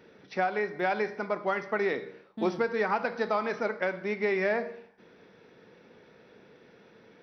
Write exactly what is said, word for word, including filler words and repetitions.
छियालीस बयालीस number points पढ़िए, उसमें तो यहां तक चेतावनी सर दी गई है